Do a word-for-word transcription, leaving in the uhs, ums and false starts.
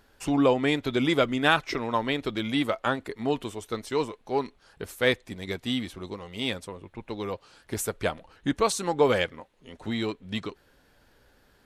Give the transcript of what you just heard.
sull'aumento dell'I V A, minacciano un aumento dell'I V A anche molto sostanzioso con effetti negativi sull'economia, insomma su tutto quello che sappiamo. Il prossimo governo, in cui io dico